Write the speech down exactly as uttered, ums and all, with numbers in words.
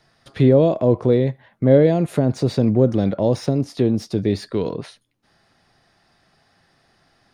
Peoa, Oakley, Marion, Francis, and Woodland all send students to these schools.